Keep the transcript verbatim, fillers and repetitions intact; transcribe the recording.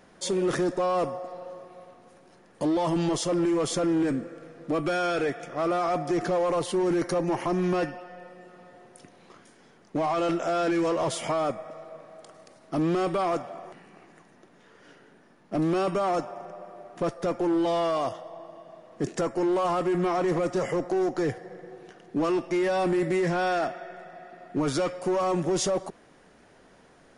الخطاب. اللهم صل وسلم وبارك على عبدك ورسولك محمد وعلى الآل والأصحاب. أما بعد أما بعد فاتقوا الله اتقوا الله بمعرفة حقوقه والقيام بها، وزكوا أنفسكم